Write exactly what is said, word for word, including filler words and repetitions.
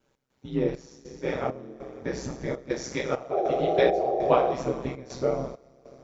Yes, there are there's something there's scared lah, but it depends on what is the thing as well.